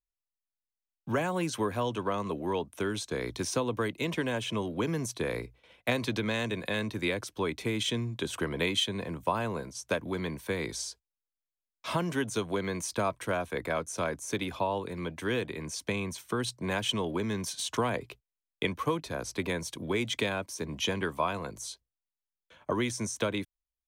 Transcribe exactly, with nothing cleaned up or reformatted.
Rallies were held around the world Thursday to celebrate International Women's Day and to demand an end to the exploitation, discrimination, and violence that women face. Hundreds of women stopped traffic outside City Hall in Madrid in Spain's first national women's strike in protest against wage gaps and gender violence. A recent study